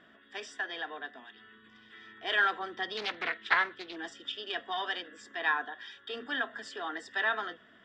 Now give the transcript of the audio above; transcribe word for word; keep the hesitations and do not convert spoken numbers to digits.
Festa dei lavoratori. Erano contadini e braccianti di una Sicilia povera e disperata, che in quell'occasione speravano